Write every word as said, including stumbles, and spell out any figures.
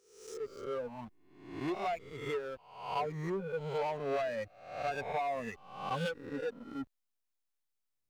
Um, you'd like to hear, I'll use them along the way by the quality. I'll never forget